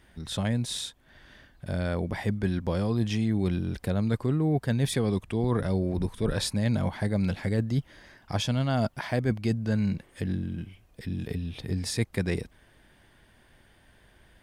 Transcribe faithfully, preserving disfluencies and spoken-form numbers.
الساينس أه وبحب البيولوجي والكلام ده كله، وكان نفسي ابقى دكتور او دكتور اسنان او حاجه من الحاجات دي، عشان انا حابب جدا ال ال ال السكه ديت.